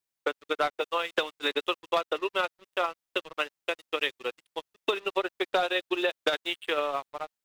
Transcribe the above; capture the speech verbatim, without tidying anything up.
Pentru că dacă noi suntem înțelegători cu toată lumea, atunci nu se vor mai respecta nicio regulă. Nici constructorii nu vor respecta regulile, dar nici uh, aparatul